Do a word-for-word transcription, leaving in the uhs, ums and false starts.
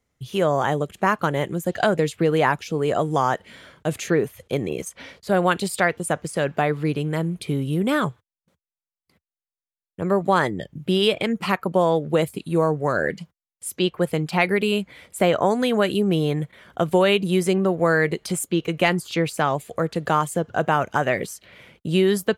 heal, I looked back on it and was like, oh, there's really actually a lot of truth in these. So I want to start this episode by reading them to you now. Number one, be impeccable with your word. Speak with integrity, say only what you mean, avoid using the word to speak against yourself or to gossip about others. Use the